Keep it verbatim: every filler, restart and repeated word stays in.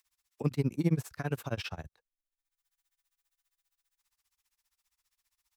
Und in ihm ist keine Falschheit.